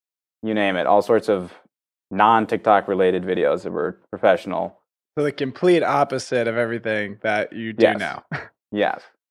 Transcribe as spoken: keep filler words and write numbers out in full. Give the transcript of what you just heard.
you name it, all sorts of non-TikTok related videos that were professional. So the complete opposite of everything that you do yes. now. Yes.